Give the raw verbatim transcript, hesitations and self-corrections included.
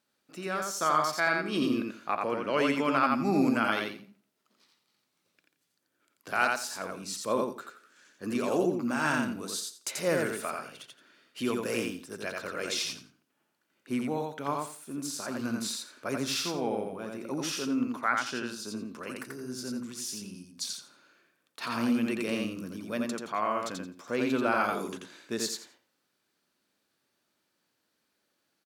Tia sas hamin apoloigon amunai. That's how he spoke, and the old man was terrified. He obeyed the declaration. He walked off in silence by the shore where the ocean crashes and breakers and recedes. Time and again then he went apart and prayed aloud this